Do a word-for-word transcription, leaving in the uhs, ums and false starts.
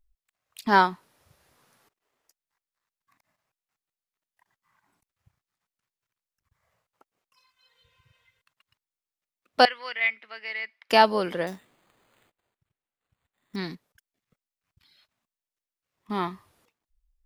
हाँ। पर वो रेंट वगैरह क्या बोल रहे हैं? हम्म। हाँ।